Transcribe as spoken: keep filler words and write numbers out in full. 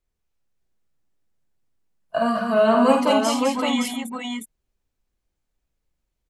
Aham, muito Aham, muito antigo isso. antigo isso.